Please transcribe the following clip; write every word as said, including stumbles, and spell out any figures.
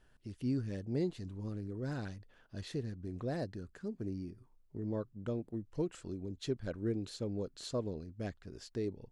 "If you had mentioned wanting a ride, I should have been glad to accompany you," remarked Dunk reproachfully when Chip had ridden somewhat sullenly back to the stable.